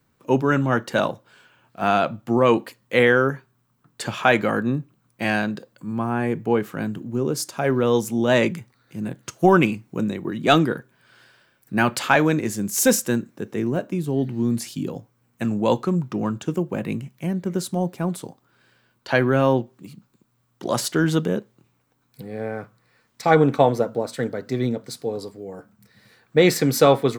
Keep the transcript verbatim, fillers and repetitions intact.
Oberyn Martell uh, broke heir to Highgarden and my boyfriend Willis Tyrell's leg in a tourney when they were younger. Now Tywin is insistent that they let these old wounds heal and welcome Dorne to the wedding and to the small council. Tyrell blusters a bit. Yeah. Tywin calms that blustering by divvying up the spoils of war. Mace himself was